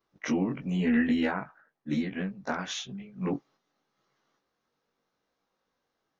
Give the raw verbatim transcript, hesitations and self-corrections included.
朱尼日利亚历任大使名录